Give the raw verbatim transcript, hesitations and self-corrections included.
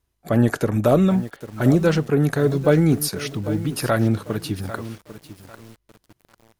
По некоторым данным, они даже проникают в больницы, чтобы убить раненых противников.